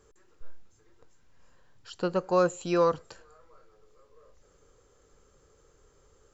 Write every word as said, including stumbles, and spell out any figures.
что такое фьорд